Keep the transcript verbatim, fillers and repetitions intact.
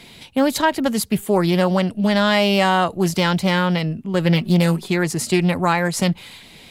You know, we talked about this before. You know, when, when I uh, was downtown and living it, you know, here as a student at Ryerson,